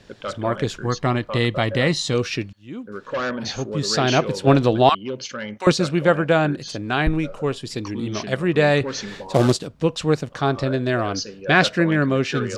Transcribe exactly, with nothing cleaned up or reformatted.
As Marcus worked on it day by day, so should you. The requirements I hope you sign up. It's one of the longest courses we've ever done. It's a nine-week course. We send you an email every day. It's almost a book's worth of content in there on mastering your emotions,